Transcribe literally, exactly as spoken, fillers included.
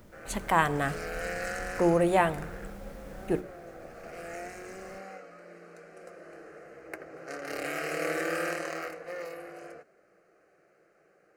ราชการนะรู้หรือยังหยุด